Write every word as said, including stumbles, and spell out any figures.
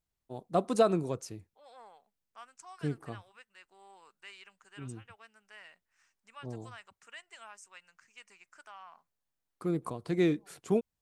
어, 나쁘지 않은 것 같지? 어어. 나는 처음에는 그니까. 그냥 오백 내고 내 이름 그대로 음, 살려고 했는데 네 말 듣고 어, 나니까 브랜딩을 할 수가 있는 그게 되게 크다. 그니까 되게 어. 좋은.